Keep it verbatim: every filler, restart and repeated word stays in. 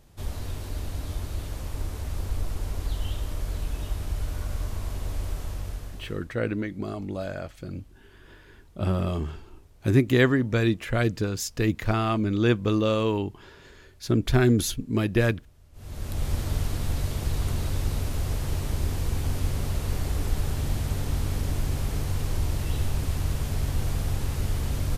Or tried to make Mom laugh, and uh, I think everybody tried to stay calm and live below. Sometimes my dad